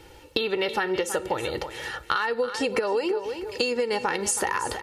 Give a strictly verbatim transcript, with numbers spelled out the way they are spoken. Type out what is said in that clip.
even if I'm disappointed. I will keep going, even if I'm sad.